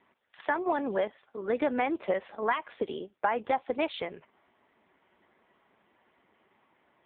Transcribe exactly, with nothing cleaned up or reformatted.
Someone with ligamentous laxity by definition.